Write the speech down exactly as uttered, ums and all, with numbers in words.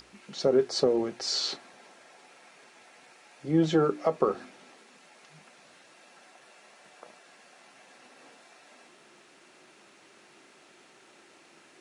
set it so it's user upper.